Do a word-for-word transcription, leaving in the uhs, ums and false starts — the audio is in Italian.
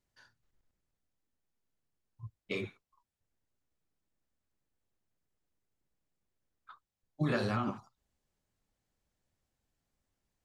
Sì. Uh là là.